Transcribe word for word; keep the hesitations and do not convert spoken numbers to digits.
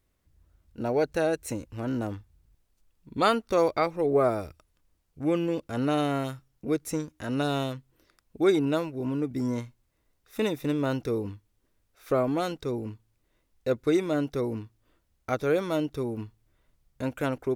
na wɔtaa te hɔn nam. Mantɔw ahorow a wonu anaa woti anaa woyi nam wɔ mu no bi nye Finifini mantɔw wɔ mu, Fraw mantɔw wɔ mu, Apuei mantɔw wɔ mu, Atɔre mantɔw wɔ mu, Nkrankor